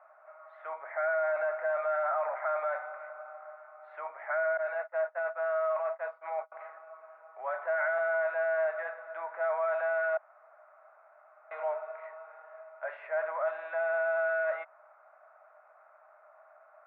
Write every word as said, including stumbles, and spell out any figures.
سبحانك ما أرحمك، سبحانك تبارك اسمك وتعالى جدك ولا غيرك. أشهد أن لا